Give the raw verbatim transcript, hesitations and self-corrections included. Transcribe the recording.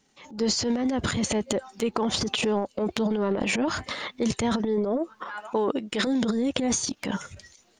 Deux semaines après cette déconfiture en tournoi majeur, il termine au Green Brier Classic.